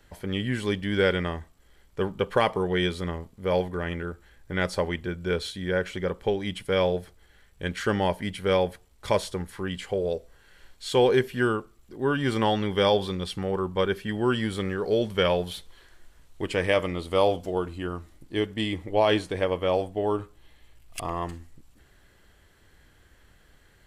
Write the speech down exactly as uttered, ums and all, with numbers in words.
And you usually do that in a, the, the proper way is in a valve grinder, and that's how we did this. You actually got to pull each valve and trim off each valve custom for each hole. So if you're, we're using all new valves in this motor, but if you were using your old valves, which I have in this valve board here, it would be wise to have a valve board. Um,